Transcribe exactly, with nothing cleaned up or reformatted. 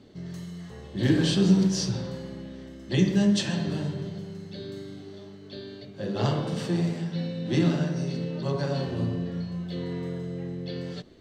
越是如此令人沉闷，还浪不费未来的莫改问。